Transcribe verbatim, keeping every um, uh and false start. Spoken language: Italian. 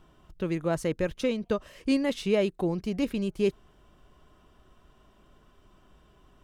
quattro virgola sei per cento, in scia i conti definiti